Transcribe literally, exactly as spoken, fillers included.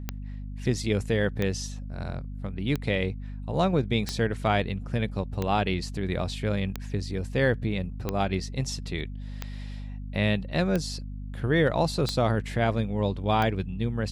physiotherapist uh, from the U K, along with being certified in clinical Pilates through the Australian Physiotherapy and Pilates Institute. And Emma's career also saw her traveling worldwide with numerous